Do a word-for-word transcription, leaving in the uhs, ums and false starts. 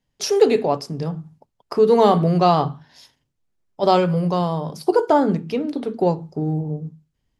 충격일 것 같은데요. 그동안 뭔가, 어, 나를 뭔가 속였다는 느낌도 들 것 같고,